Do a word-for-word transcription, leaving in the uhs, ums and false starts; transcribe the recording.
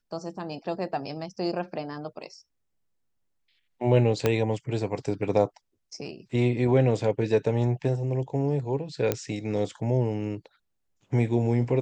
Entonces también creo que también me estoy refrenando por eso. Bueno, o sea, digamos por esa parte es verdad. Sí, Y, y bueno, o sea, pues ya también pensándolo como mejor, o sea, si no es como un amigo muy importante